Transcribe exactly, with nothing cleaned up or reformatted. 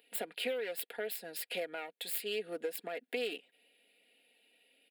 Some curious persons came out to see who this might be.